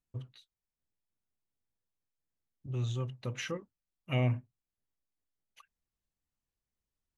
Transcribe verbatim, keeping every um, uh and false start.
بالظبط. بالظبط. طب شو. اه.